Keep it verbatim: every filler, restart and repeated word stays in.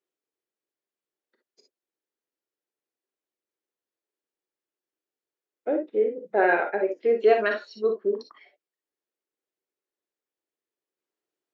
OK, bah, avec plaisir, merci beaucoup.